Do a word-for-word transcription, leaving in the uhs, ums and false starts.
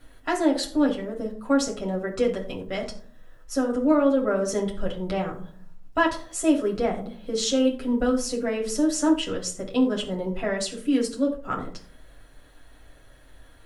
As an exploiter, the Corsican overdid the thing a bit, so the world arose and put him down. But, safely dead, his shade can boast a grave so sumptuous that Englishmen in Paris refused to look upon it.